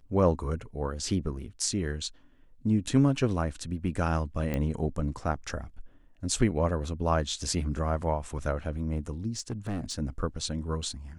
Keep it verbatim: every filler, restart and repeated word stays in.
Wellgood, or as he believed, Sears, knew too much of life to be beguiled by any open claptrap, and Sweetwater was obliged to see him drive off without having made the least advance in the purpose engrossing him.